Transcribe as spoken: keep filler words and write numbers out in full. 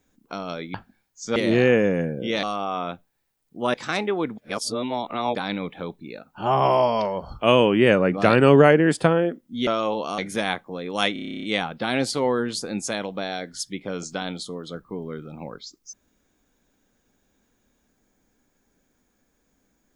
Uh, so yeah, yeah, yeah. Uh, like kind of would get some on Dinotopia. Oh, oh yeah, like but, Dino Riders type. Yeah, uh, exactly. Like yeah, dinosaurs and saddlebags because dinosaurs are cooler than horses.